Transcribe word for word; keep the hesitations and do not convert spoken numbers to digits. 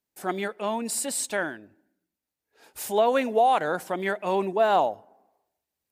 from your own cistern, flowing water from your own well.